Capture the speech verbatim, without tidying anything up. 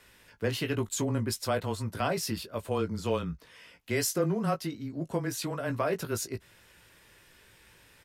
welche Reduktionen bis zweitausenddreißig erfolgen sollen. Gestern nun hat die E U-Kommission ein weiteres